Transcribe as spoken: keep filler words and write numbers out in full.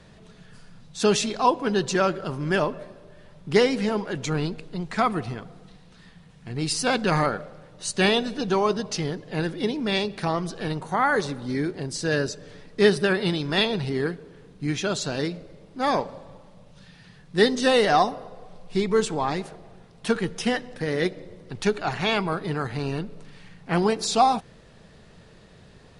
So she opened a jug of milk, gave him a drink, and covered him. And he said to her, "Stand at the door of the tent, and if any man comes and inquires of you and says, 'Is there any man here?' you shall say, 'No.'" Then Jael, Heber's wife, took a tent peg and took a hammer in her hand and went softly